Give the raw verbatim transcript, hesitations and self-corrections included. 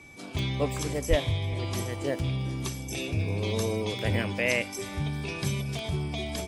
Oh, sini saja, sini saja. Oh, udah nyampe.